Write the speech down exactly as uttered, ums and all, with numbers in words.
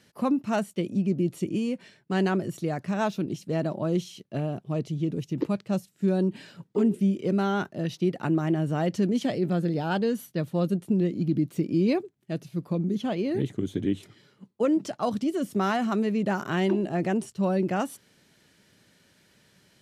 Kompass der I G B C E. Mein Name ist Lea Karasch und ich werde euch äh, heute hier durch den Podcast führen. Und wie immer äh, steht an meiner Seite Michael Vassiliadis, der Vorsitzende der I G B C E. Herzlich willkommen, Michael. Ich grüße dich. Und auch dieses Mal haben wir wieder einen äh, ganz tollen Gast.